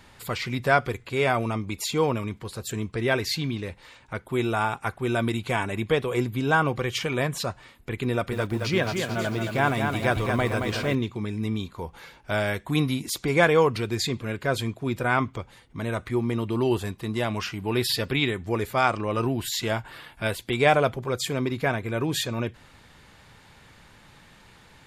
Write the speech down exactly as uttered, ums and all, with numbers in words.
facilità perché ha un'ambizione, un'impostazione imperiale simile a quella, a quella americana. E ripeto, è il villano per eccellenza, perché nella pedagogia nazionale americana è indicato ormai da decenni come il nemico. Eh, quindi spiegare oggi, ad esempio, nel caso in cui Trump, in maniera più o meno dolosa, intendiamoci, volesse aprire, vuole farlo alla Russia, eh, spiegare alla popolazione americana che la Russia non è